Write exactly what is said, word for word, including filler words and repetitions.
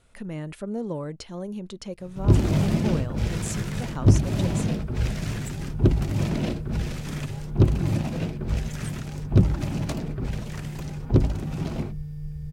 command from the Lord telling him to take a vial of oil and seek the house of Jesse.